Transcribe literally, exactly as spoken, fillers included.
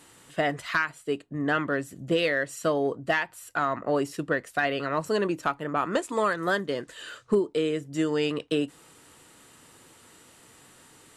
fantastic numbers there. So that's um, always super exciting. I'm also going to be talking about Miss Lauren London, who is doing a